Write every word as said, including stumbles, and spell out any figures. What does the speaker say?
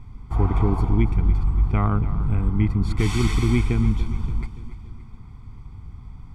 before the close of the weekend. There are uh, meetings scheduled for the weekend